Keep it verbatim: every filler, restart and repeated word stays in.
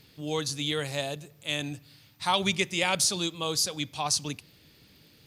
towards the year ahead and how we get the absolute most that we possibly can